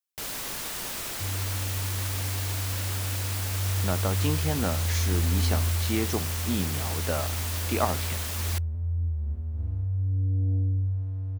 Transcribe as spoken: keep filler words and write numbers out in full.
那到今天呢，是理想接种疫苗的第二天。